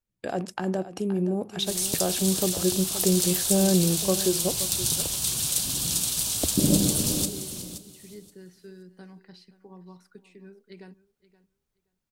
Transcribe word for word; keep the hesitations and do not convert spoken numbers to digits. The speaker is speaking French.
ad- adapter mes mots à chaque situation, soit pour réconforter une personne ou quoi que ce soit. Tu utilises ce talent caché pour avoir ce que tu veux également.